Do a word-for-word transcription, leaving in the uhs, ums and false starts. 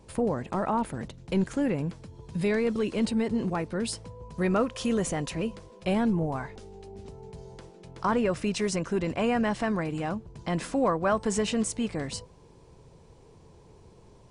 Ford are offered, including variably intermittent wipers, remote keyless entry, and more. Audio features include an A M F M radio and four well-positioned speakers.